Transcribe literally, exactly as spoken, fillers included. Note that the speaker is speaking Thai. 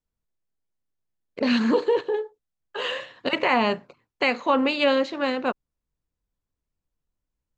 เอ้ยแต่แต่คนไม่เยอะใช่ไหมแบบ